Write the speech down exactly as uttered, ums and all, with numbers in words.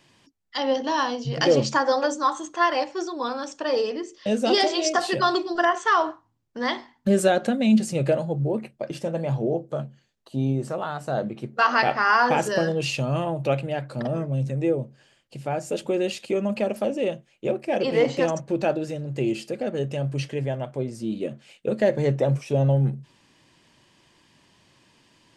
É verdade. A gente Entendeu? tá dando as nossas tarefas humanas pra eles e a gente tá Exatamente. ficando com o braçal, né? Exatamente, assim, eu quero um robô que pa- estenda minha roupa, que, sei lá, sabe, que Barra a pa passe pano no casa chão, troque minha cama, entendeu? Que faça essas coisas que eu não quero fazer. Eu quero e perder deixa. tempo traduzindo um texto, eu quero perder tempo escrevendo uma poesia, eu quero perder tempo estudando um